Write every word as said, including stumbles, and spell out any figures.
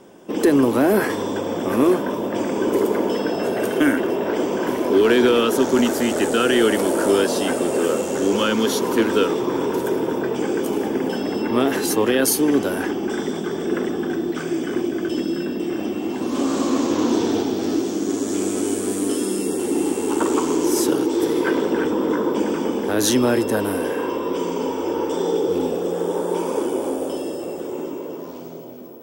ってんのか？うん。俺があそこについて誰よりも詳しいことはお前も知ってるだろう。まあそりゃそうだ。さて始まりだな。